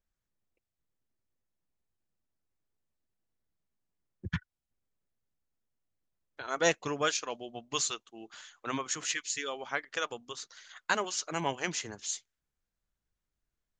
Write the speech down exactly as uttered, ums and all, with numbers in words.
انا باكل وبشرب وببسط و... ولما بشوف شيبسي او حاجه كده ببسط. انا بص، انا ما اوهمش نفسي.